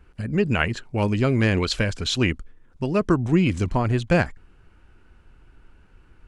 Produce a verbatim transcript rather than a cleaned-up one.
At midnight, while the young man was fast asleep, the leper breathed upon his back.